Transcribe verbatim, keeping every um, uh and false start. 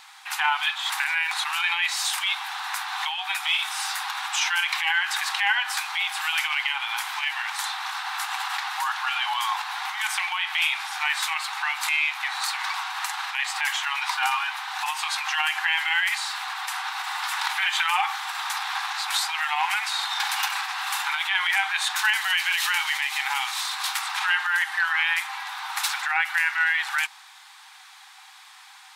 cabbage, and then some really nice sweet golden beets, shredded carrots, because carrots and beets really go together. The flavors work really well. We got some white beans, nice source of protein, gives us some nice texture on the salad. Also some dried cranberries. Finish it off, some slivered almonds. And again, we have this cranberry vinaigrette we make in-house. Cranberry puree, some dried cranberries, red